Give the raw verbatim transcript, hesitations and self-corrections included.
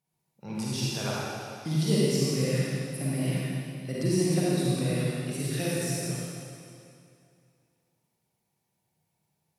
On dit Chitala. Il vit avec son père, sa mère, la deuxième femme de son père et ses frères et sœurs.